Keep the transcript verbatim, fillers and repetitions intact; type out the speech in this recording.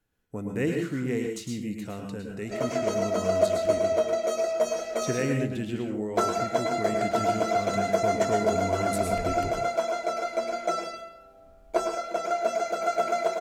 When they create T V content, they control the minds of people. Today in the digital world, the people who create the digital content control the minds of the people.